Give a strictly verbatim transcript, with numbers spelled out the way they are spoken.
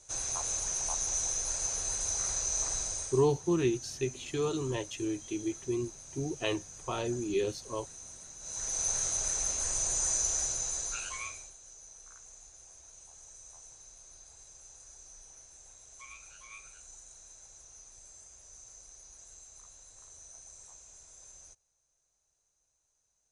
Rohu reach sexual maturity between two and five years of